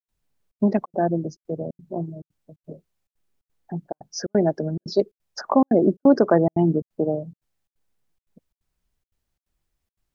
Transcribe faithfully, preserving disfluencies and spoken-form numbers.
見たことあるんですけど、なんかすごいなと思います。そこまで行こうとかじゃないんですけど、